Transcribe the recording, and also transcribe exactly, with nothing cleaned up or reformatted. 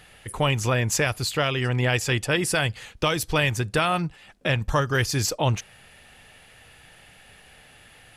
Queensland, South Australia and the A C T, saying those plans are done and progress is on track.